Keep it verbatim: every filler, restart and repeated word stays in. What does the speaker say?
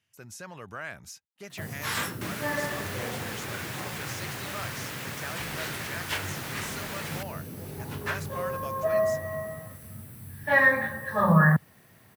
than similar brands. Get your hands on just sixty bucks. Italian leather jackets and so much more. And the best part about Quince? Third floor.